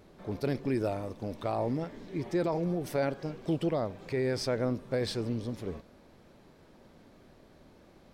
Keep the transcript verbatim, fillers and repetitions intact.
Com tranquilidade, com calma e ter alguma oferta cultural, que é essa a grande pecha de nos oferecer.